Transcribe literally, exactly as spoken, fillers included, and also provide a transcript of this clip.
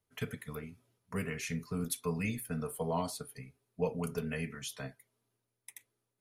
Typically, British includes belief in the philosophy, what would the neighbours think?